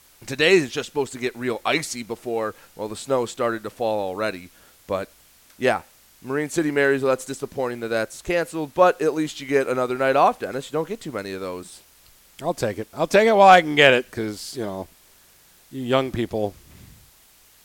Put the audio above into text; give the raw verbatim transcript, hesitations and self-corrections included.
Today is just supposed to get real icy before, well, the snow started to fall already. But, yeah, Marine City Marysville, that's disappointing that that's canceled. But at least you get another night off, Dennis. You don't get too many of those. I'll take it. I'll take it while I can get it because, you know, you young people,